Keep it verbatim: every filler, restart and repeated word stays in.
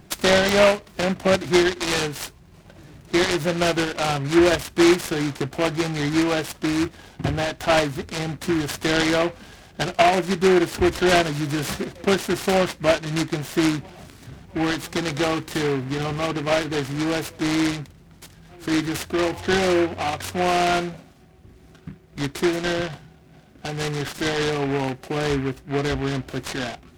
stereo input. Here is here is another um, U S B, so you can plug in your U S B, and that ties into your stereo. And all you do to switch around is you just push the source button, and you can see where it's going to go to. You know, no device. There's a U S B. So you just scroll through aux one, your tuner, and then your stereo will play with whatever input you're at.